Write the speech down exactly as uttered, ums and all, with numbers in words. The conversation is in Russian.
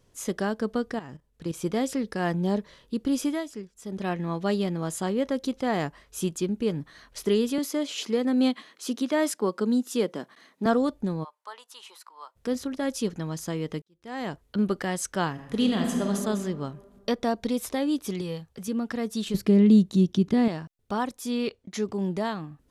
ЦК КПК, председатель КНР и председатель Центрального военного совета Китая Си Цзиньпин встретился с членами Всекитайского комитета Народного политического консультативного совета Китая эм бэ ка эс ка тринадцатого созыва. Это представители Демократической лиги Китая, партии Чжигундан,